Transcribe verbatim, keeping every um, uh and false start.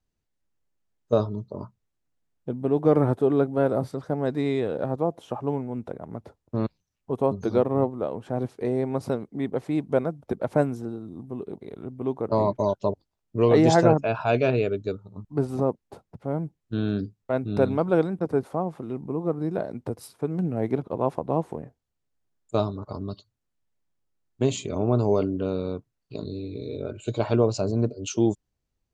فاهمك اه. البلوجر هتقول لك بقى اصل الخامة دي، هتقعد تشرح لهم المنتج عامة، مم. وتقعد بالظبط. تجرب، لا مش عارف ايه، مثلا بيبقى في بنات بتبقى فانز للبلو- للبلوجر اه دي. اه طبعا. البلوجر دي اي حاجة هت- اشترت اي حاجة هي بتجيبها. بالظبط، فاهم. امم. فانت امم. المبلغ اللي انت تدفعه في البلوجر دي، لا انت تستفاد منه، هيجيلك اضعاف اضعافه يعني. فاهمك عامة. ماشي عموما هو ال يعني الفكرة حلوة، بس عايزين نبقى نشوف